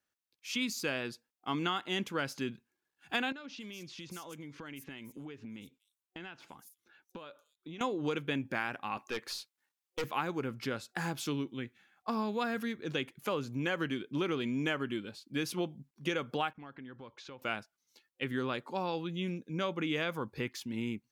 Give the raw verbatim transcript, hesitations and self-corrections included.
She says, I'm not interested. And I know she means she's not looking for anything with me. And that's fine. But you know what would have been bad optics? If I would have just absolutely, oh, whatever, you, like, fellas, never do, literally never do this. This will get a black mark in your book so fast. If you're like, oh, you, nobody ever picks me.